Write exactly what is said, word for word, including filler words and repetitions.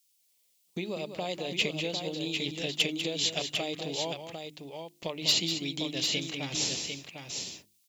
We will apply the changes only if the changes apply to all policy within the same class.